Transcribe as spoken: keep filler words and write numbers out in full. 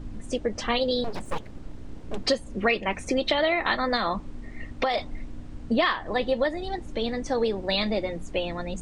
super tiny, just like just right next to each other. I don't know, but yeah, like it wasn't even Spain until we landed in Spain when they